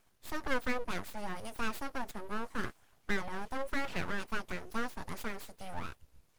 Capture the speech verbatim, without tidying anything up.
收购方表示有意在收购成功后保留东方海外在港交所的上市地位。